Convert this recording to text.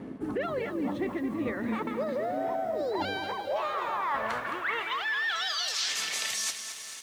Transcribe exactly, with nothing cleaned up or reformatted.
Billion chickens here.